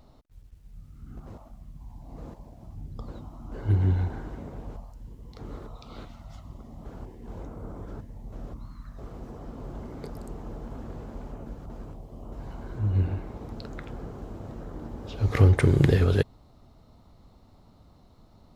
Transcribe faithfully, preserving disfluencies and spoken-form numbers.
음. 음. 자, 그럼 좀, 네, 맞아요.